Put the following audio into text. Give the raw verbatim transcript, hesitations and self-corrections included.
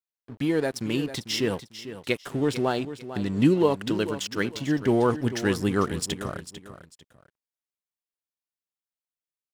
Beer that's made to chill. Get Coors Light in the new look delivered straight to your door with Drizzly or Instacart.